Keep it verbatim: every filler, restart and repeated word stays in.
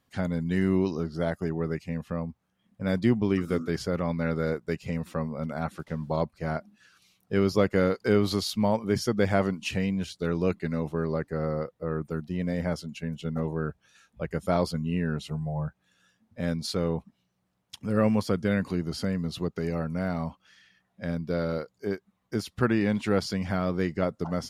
kind of knew exactly where they came from. And I do believe that they said on there that they came from an African bobcat. It was like a, it was a small, they said they haven't changed their look in over like a, or their D N A hasn't changed in over like a thousand years or more. And so they're almost identically the same as what they are now. And uh, it, it's pretty interesting how they got domesticated.